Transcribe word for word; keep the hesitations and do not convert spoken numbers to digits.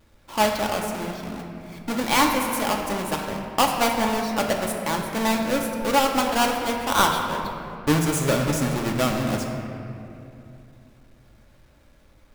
heute aus München. Mit dem Ernst ist es ja oft so eine Sache. Oft weiß man nicht, ob etwas ernst gemeint ist oder ob man gerade vielleicht verarscht wird. Für uns ist es ein bisschen so gegangen. Also